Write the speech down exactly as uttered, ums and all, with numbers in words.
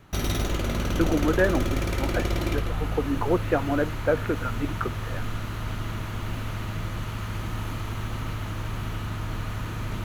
Le second modèle en position assise reproduit grossièrement l'habitacle d'un hélicoptère.